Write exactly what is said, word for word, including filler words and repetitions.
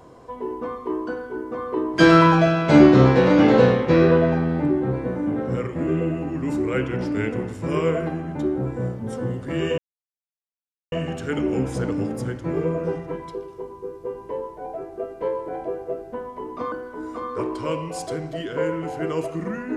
Herr Rudolf reitet spät und weit zu bieten auf seine Hochzeit heut. Da tanzten die Elfen auf grün